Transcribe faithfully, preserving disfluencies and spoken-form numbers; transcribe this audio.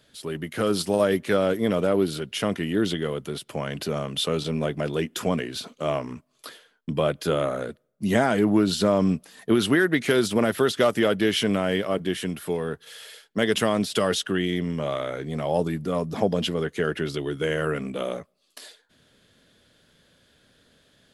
because like, uh, you know, that was a chunk of years ago at this point. Um, so I was in like my late twenties. Um, but uh, yeah, it was, um, it was weird because when I first got the audition, I auditioned for Megatron, Starscream, uh, you know, all the, all, the whole bunch of other characters that were there. And, uh,